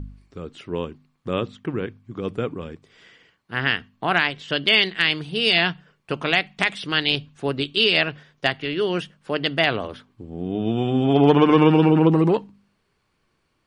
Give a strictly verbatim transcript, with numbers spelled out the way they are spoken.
That's right. That's correct. You got that right. Uh-huh. All right. So then I'm here to collect tax money for the ear that you use for the bellows.